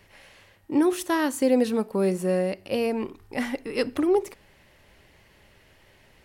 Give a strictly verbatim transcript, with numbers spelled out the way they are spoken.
Não está a ser a mesma coisa. É... Eu, por um momento...